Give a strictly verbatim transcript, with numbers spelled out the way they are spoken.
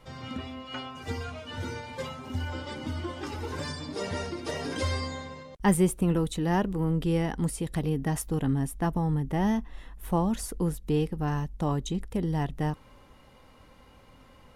Aziz tinglovchilar, bugungi musiqali dasturimiz davomida fors, o'zbek va tojik tillarida